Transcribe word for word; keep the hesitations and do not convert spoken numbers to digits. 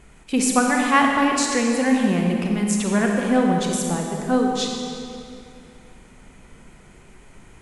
She swung her hat by its strings in her hand and commenced to run up the hill when she spied the coach.